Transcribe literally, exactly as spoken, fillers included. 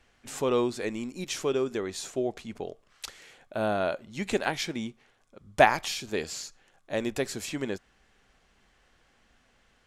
photos, and in each photo there is four people. Uh, you can actually batch this, and it takes a few minutes.